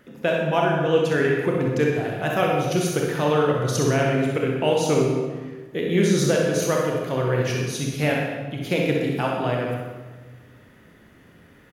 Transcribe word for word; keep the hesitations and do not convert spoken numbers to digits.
that modern military equipment did that. I thought it was just the color of the surroundings, but it also it uses that disruptive coloration, so you can't you can't get the outline of